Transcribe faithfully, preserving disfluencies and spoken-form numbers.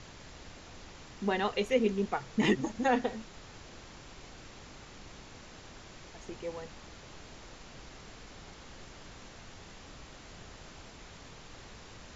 Bueno, ese es Linkin Park. Así que bueno.